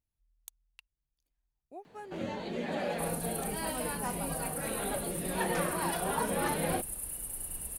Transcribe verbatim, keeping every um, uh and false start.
Woƒe nu